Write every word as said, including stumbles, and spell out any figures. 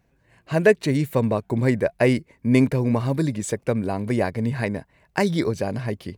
ꯍꯟꯗꯛ ꯆꯍꯤ ꯐꯝꯕꯥꯛ ꯀꯨꯝꯍꯩꯗ ꯑꯩ ꯅꯤꯡꯊꯧ ꯃꯍꯥꯕꯂꯤꯒꯤ ꯁꯛꯇꯝ ꯂꯥꯡꯕ ꯌꯥꯒꯅꯤ ꯍꯥꯏꯅ ꯑꯩꯒꯤ ꯑꯣꯖꯥꯅ ꯍꯥꯏꯈꯤ꯫